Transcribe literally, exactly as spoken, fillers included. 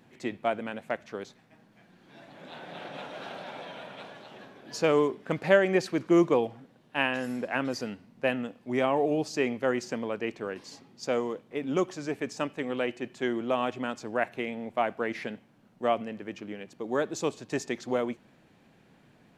by the manufacturers. So comparing this with Google and Amazon, then we are all seeing very similar data rates. So it looks as if it's something related to large amounts of racking, vibration, rather than individual units. But we're at the sort of statistics where we